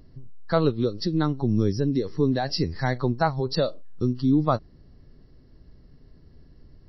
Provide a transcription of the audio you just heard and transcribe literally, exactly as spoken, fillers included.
Các lực lượng chức năng cùng người dân địa phương đã triển khai công tác hỗ trợ, ứng cứu và